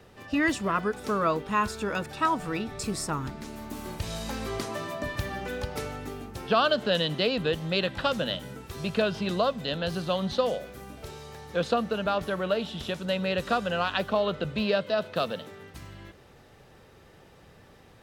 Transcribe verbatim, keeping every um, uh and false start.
Here's Robert Furrow, pastor of Calvary, Tucson. Jonathan and David made a covenant because he loved him as his own soul. There's something about their relationship, and they made a covenant. I, I call it the B F F covenant.